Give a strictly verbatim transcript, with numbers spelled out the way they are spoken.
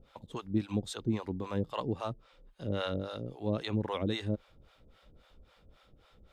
مقصود بالمقسطين ربما يقرأها ويمر عليها